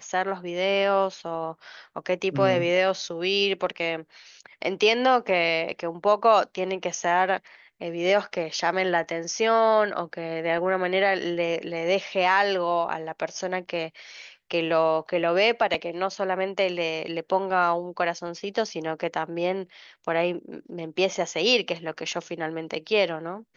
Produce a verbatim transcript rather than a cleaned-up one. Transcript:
hacer los videos o, o qué tipo de Mm, videos subir, porque entiendo que, que un poco tienen que ser eh, videos que llamen la atención o que de alguna manera le, le deje algo a la persona que, que lo, que lo ve para que no solamente le, le ponga un corazoncito, sino que también por ahí m- me empiece a seguir, que es lo que yo finalmente quiero, ¿no?